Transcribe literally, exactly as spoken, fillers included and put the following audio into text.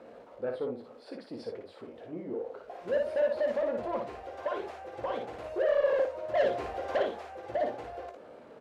That's from sixty-second Street, New York. Let's have some fun and food. Fight! Fight! Hey! Hey! Hey!